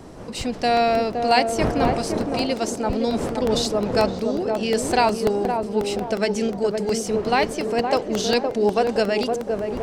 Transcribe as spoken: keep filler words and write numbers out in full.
В общем-то, платья к нам поступили в основном в прошлом году, и сразу, в общем-то, в один год восемь платьев – это уже повод говорить